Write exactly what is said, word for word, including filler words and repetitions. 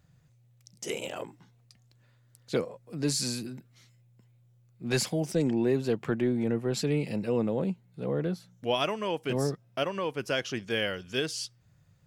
Damn. So this is this whole thing lives at Purdue University in Illinois. Is that where it is? Well, I don't know if it's or, I don't know if it's actually there. This